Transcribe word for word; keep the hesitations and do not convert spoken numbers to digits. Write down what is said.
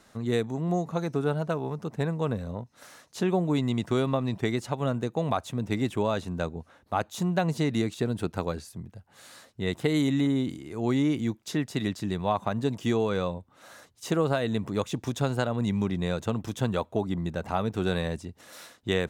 예, 묵묵하게 도전하다 보면 또 되는 거네요. 칠공구이 님이 도연맘님 되게 차분한데 꼭 맞추면 되게 좋아하신다고. 맞춘 당시의 리액션은 좋다고 하셨습니다. 예, 케이 일이오이 육칠칠일칠 님. 와, 완전 귀여워요. 칠오사일 님 역시 부천 사람은 인물이네요. 저는 부천 역곡입니다. 다음에 도전해야지. 예,